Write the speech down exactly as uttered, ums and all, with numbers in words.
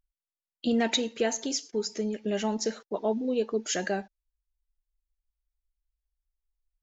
Inaczej piaski z pustyń leżących po obu jego brzegach.